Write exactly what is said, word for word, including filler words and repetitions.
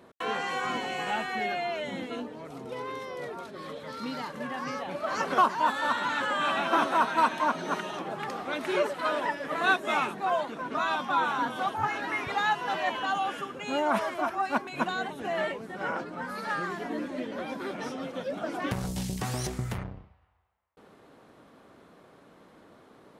Mira, mira, mira. Francisco, papá, papá, somos inmigrantes de Estados Unidos, somos inmigrantes.